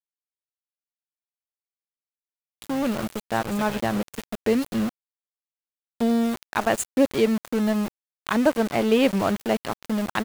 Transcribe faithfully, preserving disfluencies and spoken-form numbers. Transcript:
tun und sich da immer wieder mit zu verbinden. Aber es führt eben zu einem anderen Erleben und vielleicht auch zu einem